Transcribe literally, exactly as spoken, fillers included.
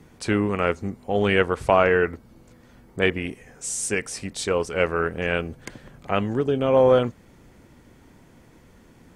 two, and I've only ever fired maybe six heat shells ever, and I'm really not all that